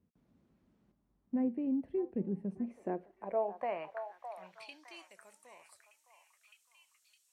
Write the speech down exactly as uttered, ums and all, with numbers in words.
Na i fynd rhywbryd wythnos nesaf ar ôl deg am pum deuddeg o'r gloch.